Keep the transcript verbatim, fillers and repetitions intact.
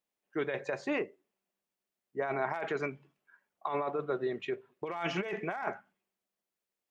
gödəkçəsi, yəni hər kəsin anladığı da deyim ki, branşletlə